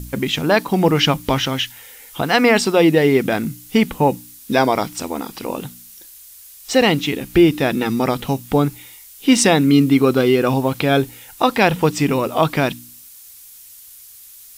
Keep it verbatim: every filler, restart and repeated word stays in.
és a leghumorosabb pasas. Ha nem érsz oda idejében, hip-hop, lemaradsz a vonatról. Szerencsére Péter nem marad hoppon, hiszen mindig odaér, ahova kell, akár fociról, akár